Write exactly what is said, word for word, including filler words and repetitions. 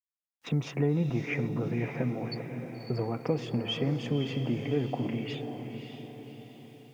Ttmeslayen-d ikcem-d ɣer tmurt, d waṭas n ucci s wayes i d-yegla deg ul-is.